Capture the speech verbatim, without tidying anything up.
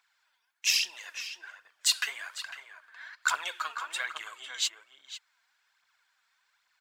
추진해야 됩니다. 집행해야 합니다. 강력한 검찰개혁이